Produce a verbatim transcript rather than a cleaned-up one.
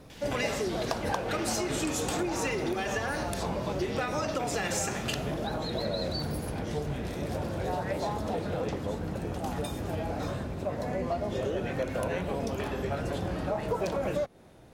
Pour les autres, comme s'ils eussent puisé au hasard des paroles dans un sac.